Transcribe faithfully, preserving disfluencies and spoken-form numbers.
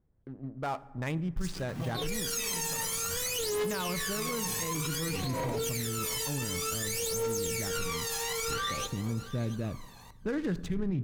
about ninety percent Japanese. Now, if there was a diversion call from the owner of the Japanese baseball team and said that there are just too many